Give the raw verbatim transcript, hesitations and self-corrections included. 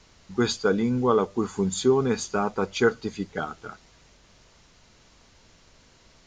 In questa lingua la cui funzione è stata certificata.